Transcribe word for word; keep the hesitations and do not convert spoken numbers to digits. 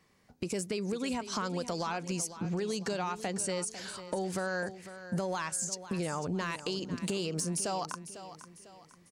because they really have hung with a lot of these really good offenses over the last, you know, not eight games. And so